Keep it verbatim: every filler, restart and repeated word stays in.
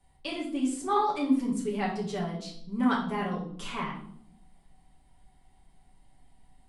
It is these small infants we have to judge, not that old cat.